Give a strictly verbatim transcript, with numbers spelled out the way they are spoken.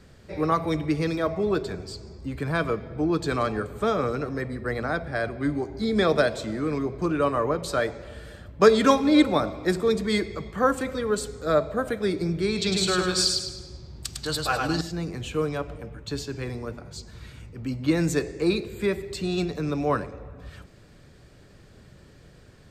We're not going to be handing out bulletins. You can have a bulletin on your phone, or maybe you bring an iPad. We will email that to you and we will put it on our website. But you don't need one. It's going to be a perfectly, uh, perfectly engaging service just by listening and showing up and participating with us. It begins at eight fifteen in the morning.